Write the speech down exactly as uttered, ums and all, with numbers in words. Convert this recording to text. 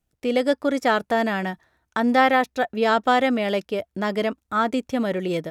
തിലകക്കുറി ചാർത്താനാണ് അന്താരാഷ്ട്ര വ്യാപാര മേളയ്ക്ക് നഗരം ആതിഥ്യമരുളിയത്